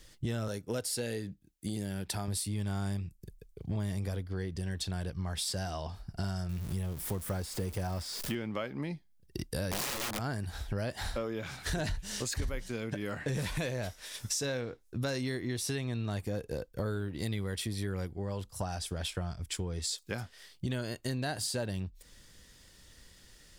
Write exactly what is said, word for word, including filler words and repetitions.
you know, like let's say, you know, Thomas, you and I went and got a great dinner tonight at Marcel, um, you know, Fort Fries Steakhouse. You invite me? Uh, fine, right? Oh yeah. Let's go back to O D R. yeah, yeah. So, but you're you're sitting in like a, a or anywhere, choose your like world class restaurant of choice. Yeah. You know, in, in that setting,